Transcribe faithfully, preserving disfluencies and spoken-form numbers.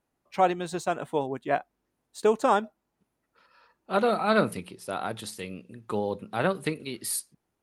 tried him as a centre forward yet. Still time. I don't. I don't think it's that. I just think Gordon. I don't think it's